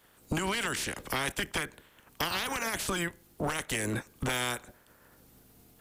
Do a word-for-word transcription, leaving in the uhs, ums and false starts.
new leadership. I think that I would actually reckon that